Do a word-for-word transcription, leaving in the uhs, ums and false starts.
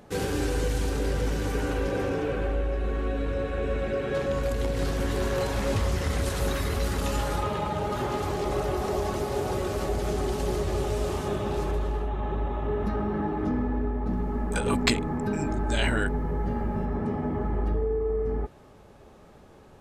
Okay, that hurt.